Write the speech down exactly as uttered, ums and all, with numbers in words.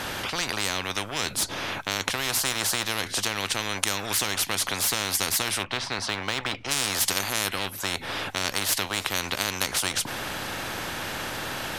completely out of the woods. Uh, Korea C D C Director General Chung Eun-kyung also expressed concerns that social distancing may be eased ahead of the uh, Easter weekend and next week's